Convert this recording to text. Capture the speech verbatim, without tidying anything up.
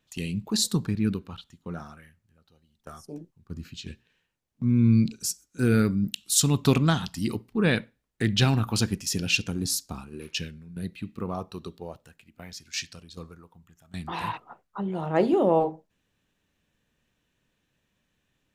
Ti è in questo periodo particolare della tua vita, sì. un po' difficile, mh, eh, sono tornati oppure è già una cosa che ti sei lasciata alle spalle? Cioè non hai più provato dopo attacchi di panico, sei riuscito a risolverlo completamente? Ah, Allora, io